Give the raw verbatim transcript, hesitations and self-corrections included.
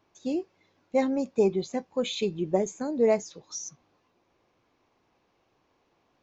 pied permettait de s'approcher du bassin de la source.